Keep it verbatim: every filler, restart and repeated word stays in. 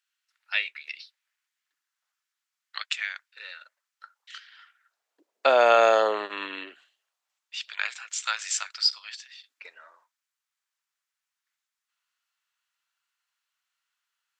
Eigentlich. Okay. Ja. Ähm. Ich bin älter als dreißig, sag das so richtig. Genau.